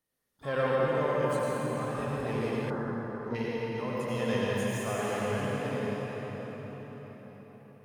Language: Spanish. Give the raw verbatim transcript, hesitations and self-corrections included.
Pero uno es un agente que no tiene necesariamente